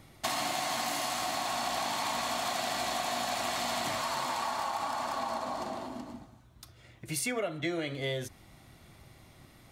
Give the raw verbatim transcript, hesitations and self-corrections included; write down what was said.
If you see what I'm doing is